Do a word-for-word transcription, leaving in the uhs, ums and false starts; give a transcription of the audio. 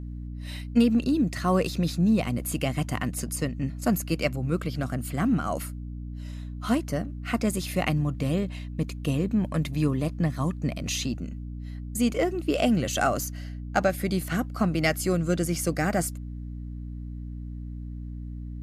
Neben ihm traue ich mich nie, eine Zigarette anzuzünden, sonst geht er womöglich noch in Flammen auf. Heute hat er sich für ein Modell mit gelben und violetten Rauten entschieden. Sieht irgendwie englisch aus, aber für die Farbkombination würde sich sogar das